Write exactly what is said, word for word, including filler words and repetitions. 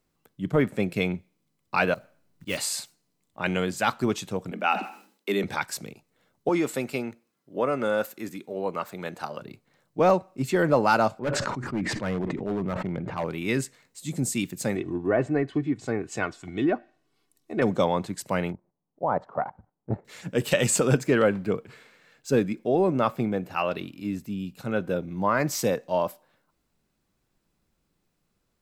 you're probably thinking either, yes, I know exactly what you're talking about. It impacts me. Or you're thinking, what on earth is the all or nothing mentality? Well, if you're in the latter, let's quickly explain what the all or nothing mentality is so you can see if it's something that resonates with you, if it's something that sounds familiar, and then we'll go on to explaining why it's crap. Okay, so let's get right into it. So the all or nothing mentality is the kind of the mindset of